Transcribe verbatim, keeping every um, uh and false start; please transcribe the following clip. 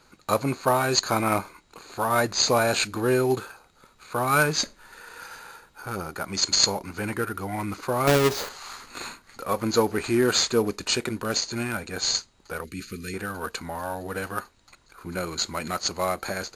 oven fries, kind of fried slash grilled fries. Uh, got me some salt and vinegar to go on the fries. The oven's over here, still with the chicken breast in it. I guess that'll be for later or tomorrow or whatever. Who knows? Might not survive past